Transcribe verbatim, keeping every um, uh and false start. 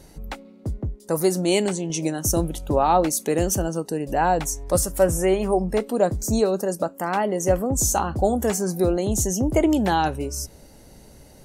Talvez menos indignação virtual e esperança nas autoridades possa fazer irromper por aqui outras batalhas e avançar contra essas violências intermináveis.